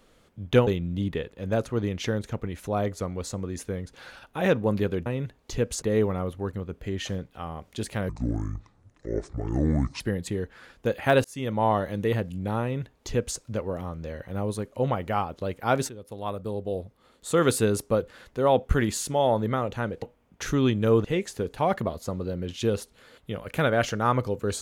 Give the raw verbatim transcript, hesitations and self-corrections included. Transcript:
don't they need it? And that's where the insurance company flags them with some of these things. I had one the other day, nine tips a day when I was working with a patient, uh, just kind of going off my own experience here, that had a C M R, and they had nine tips that were on there. And I was like, oh my God, like obviously that's a lot of billable services, but they're all pretty small, and the amount of time it truly know it takes to talk about some of them is just, you know, kind of astronomical versus